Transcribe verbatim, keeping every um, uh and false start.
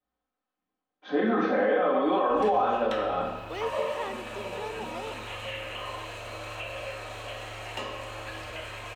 谁是谁呀、啊？我有点乱现在。我也想看。